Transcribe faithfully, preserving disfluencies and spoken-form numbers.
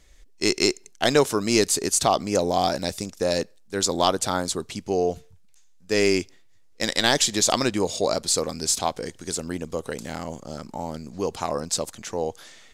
it, it I know for me, it's it's taught me a lot, and I think that there's a lot of times where people, they, and, and I actually just, I'm going to do a whole episode on this topic because I'm reading a book right now um, on willpower and self-control.